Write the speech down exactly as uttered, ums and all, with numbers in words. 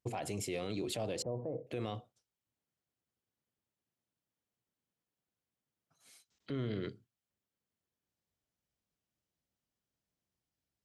无法进行有效的消费，对吗？嗯。